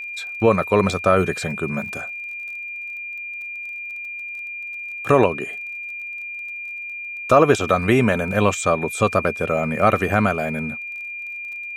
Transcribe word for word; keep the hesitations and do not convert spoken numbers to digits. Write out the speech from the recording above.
vuonna kolmesataayhdeksänkymmentä. Prologi. Talvisodan viimeinen elossa ollut sotaveteraani Arvi Hämäläinen